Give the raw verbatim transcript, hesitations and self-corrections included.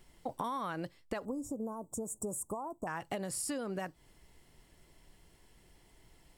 on that we should not just discard that and assume that